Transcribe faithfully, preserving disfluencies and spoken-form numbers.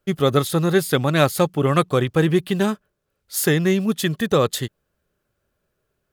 ଏହି ପ୍ରଦର୍ଶନରେ ସେମାନେ ଆଶା ପୂରଣ କରିପାରିବେ କି ନା, ସେ ନେଇ ମୁଁ ଚିନ୍ତିତ ଅଛି।